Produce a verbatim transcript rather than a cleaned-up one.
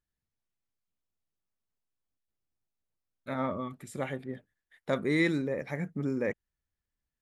اه اه تسرحي فيها. طب ايه ال- الحاجات